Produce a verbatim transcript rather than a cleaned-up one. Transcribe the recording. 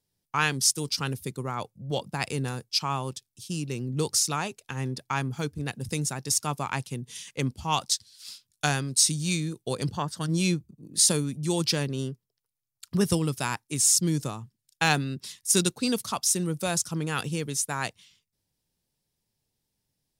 I'm still trying to figure out what that inner child healing looks like. And I'm hoping that the things I discover, I can impart um, to you or impart on you. So your journey with all of that is smoother. Um, so the Queen of Cups in reverse coming out here is that